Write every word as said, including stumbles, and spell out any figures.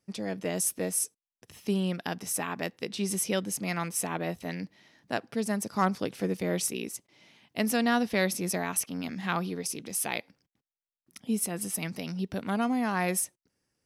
center of this, this theme of the Sabbath, that Jesus healed this man on the Sabbath, and that presents a conflict for the Pharisees. And so now the Pharisees are asking him how he received his sight. He says the same thing. He put mud on my eyes